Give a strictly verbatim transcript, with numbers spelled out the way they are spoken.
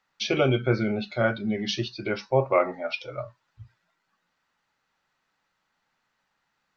schillernde Persönlichkeit in der Geschichte der Sportwagenhersteller.